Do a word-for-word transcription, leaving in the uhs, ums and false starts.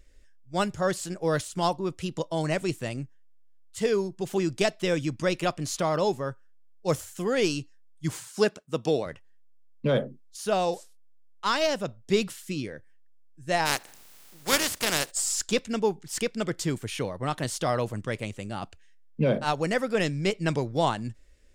one person or a small group of people own everything. Two, before you get there, you break it up and start over. Or three, you flip the board. Right. So I have a big fear that we're just going to skip number skip number two for sure. We're not going to start over and break anything up. Right. Uh, we're never going to admit number one.